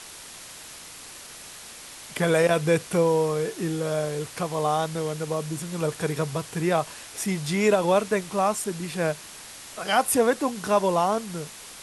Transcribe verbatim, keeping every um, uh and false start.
Che lei ha detto il, il Capolan quando aveva bisogno del caricabatteria, si gira, guarda in classe e dice: ragazzi, avete un Capolan?